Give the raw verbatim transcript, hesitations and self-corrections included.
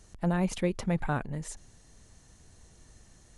and I straight to my partners.